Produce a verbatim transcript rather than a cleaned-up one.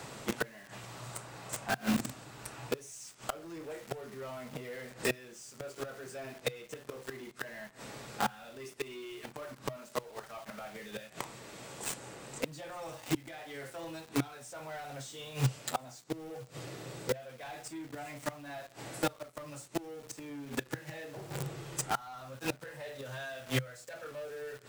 printer. Um, this ugly whiteboard drawing here is supposed to represent a typical three D printer, uh, at least the important components for what we're talking about here today. In general, you've got your filament mounted somewhere on the machine on a spool. You have a guide tube running from that from the spool to the print head. Uh, within the print head, you'll have your stepper motor